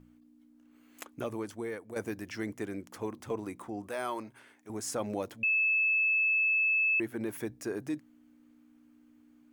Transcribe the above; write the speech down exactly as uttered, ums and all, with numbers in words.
In other words, where, whether the drink didn't to- totally cool down, it was somewhat, even if it uh, did